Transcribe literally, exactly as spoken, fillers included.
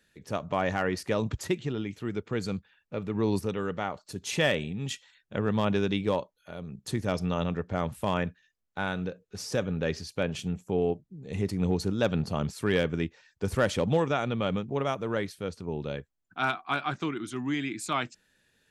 picked up by Harry Skelton, particularly through the prism of the rules that are about to change. A reminder that he got um, two thousand nine hundred pounds fine and a seven-day suspension for hitting the horse eleven times, three over the, the threshold. More of that in a moment. What about the race, first of all, Dave? Uh, I, I thought it was a really exciting